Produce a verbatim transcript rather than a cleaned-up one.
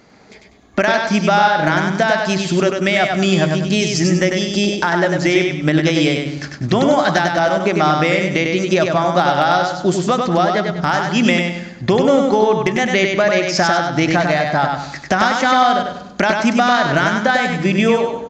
प्रतिभा रांता की सूरत में अपनी हकीकी जिंदगी की आलमजेब मिल गई है। दोनों अदाकारों के माबेन डेटिंग की अफवाहों का आगाज उस वक्त हुआ जब हाल ही में दोनों को डिनर डेट पर एक साथ देखा गया था। तहाशा और प्रतिभा रांता एक वीडियो